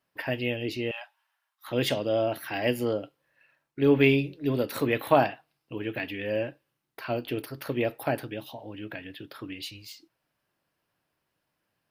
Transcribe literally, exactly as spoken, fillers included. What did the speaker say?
看见那些很小的孩子溜冰溜得特别快，我就感觉他就特特别快特别好，我就感觉就特别欣喜。